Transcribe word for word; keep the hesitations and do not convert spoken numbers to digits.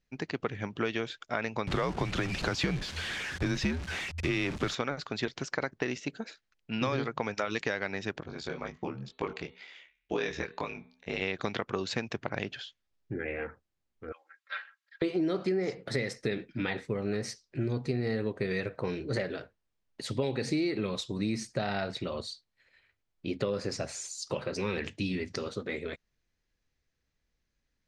que, por ejemplo, ellos han encontrado contraindicaciones. Es decir, eh, personas con ciertas características no es Ujú. recomendable que hagan ese proceso de mindfulness porque puede ser con- eh, contraproducente para ellos. Ya. Y no tiene, o sea, este mindfulness no tiene algo que ver con, o sea, lo- supongo que sí, los budistas, los y todas esas cosas, ¿no? En el Tíbet y todo eso, me-